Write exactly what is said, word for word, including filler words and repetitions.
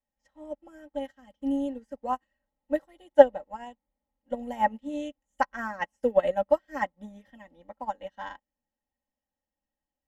ชอบมากเลยค่ะ ที่นี่รู้สึกว่า ไม่ค่อยได้เจอแบบว่า โรงแรมที่สะอาด สวย แล้วก็หาดดีขนาดนี้มาก่อนเลยค่ะ